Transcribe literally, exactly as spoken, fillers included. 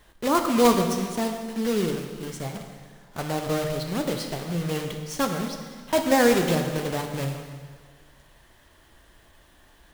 Locke Morganson sounds familiar, he said. A member of his mother's family named Summers had married a gentleman of that name.